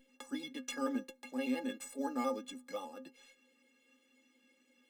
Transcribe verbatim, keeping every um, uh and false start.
predetermined plan and foreknowledge of God,